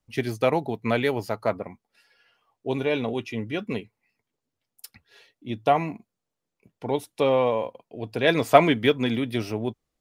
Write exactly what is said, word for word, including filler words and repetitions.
через дорогу, вот налево за кадром. Он реально очень бедный. И там просто вот реально самые бедные люди живут